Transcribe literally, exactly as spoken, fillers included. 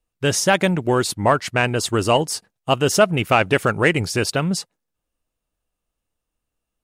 the second worst March Madness results of the seventy-five different rating systems,